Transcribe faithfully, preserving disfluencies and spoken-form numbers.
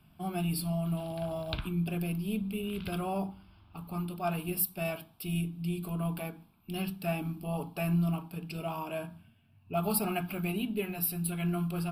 I fenomeni sono imprevedibili, però a quanto pare gli esperti dicono che nel tempo tendono a peggiorare. La cosa non è prevedibile nel senso che non puoi sapere